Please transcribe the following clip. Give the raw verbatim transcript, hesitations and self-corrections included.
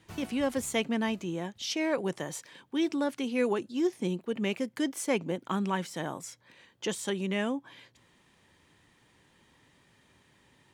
If you have a segment idea, share it with us. We'd love to hear what you think would make a good segment on Lifestyles. Just so you know,